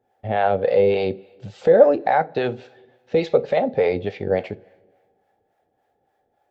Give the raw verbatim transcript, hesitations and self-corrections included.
have a fairly active Facebook fan page if you're interested.